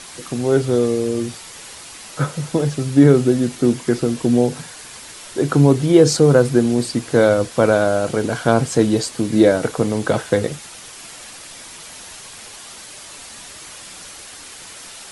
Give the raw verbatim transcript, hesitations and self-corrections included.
como esos, como esos videos de YouTube que son como, eh, como diez horas de música para relajarse y estudiar con un café.